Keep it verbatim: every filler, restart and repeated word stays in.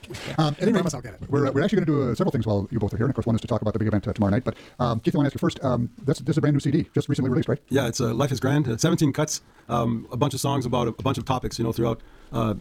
Um, anyway, promise I'll get it. We're, we're actually going to do uh, several things while you both are here. And of course, one is to talk about the big event uh, tomorrow night. But um, Keith, I want to ask you first. Um, this, this is a brand new C D, just recently released, right? Yeah, it's uh, Life is Grand. Uh, seventeen cuts, um, a bunch of songs about a, a bunch of topics, you know, throughout uh,